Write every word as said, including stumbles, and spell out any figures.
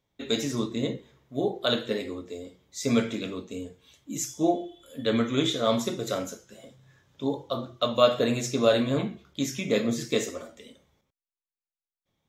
Patches होते हैं वो अलग तरह के होते हैं, सिमेट्रिकल होते हैं। इसको डर्मेटोलॉजिस्ट आराम से पहचान सकते हैं। तो अब अब बात करेंगे इसके बारे में हम कि इसकी डायग्नोसिस कैसे बनाते हैं।